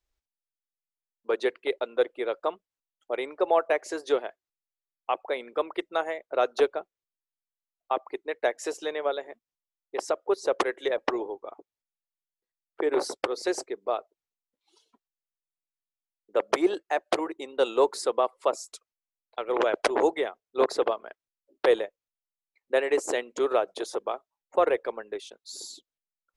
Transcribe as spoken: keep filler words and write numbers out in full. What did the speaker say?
Budget के अंदर की रकम और इनकम और टैक्सेस जो है, आपका इनकम कितना है राज्य का, आप कितने टैक्सेस लेने वाले हैं, ये सब कुछ सेपरेटली अप्रूव होगा। फिर उस प्रोसेस के बाद the bill approved in the Lok Sabha first, अगर वो अप्रूव हो गया लोकसभा में पहले, then it is sent to Rajya Sabha for recommendations.